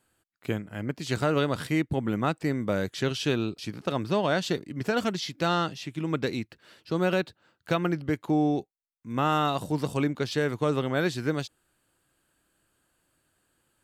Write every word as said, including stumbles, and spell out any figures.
כן, האמת היא שאחד הדברים הכי פרובלמטיים בהקשר של שיטת הרמזור היה שמצד אחד היא שיטה שהיא כאילו מדעית, שאומרת כמה נדבקו, מה אחוז החולים קשה וכל הדברים האלה, שזה מה ש...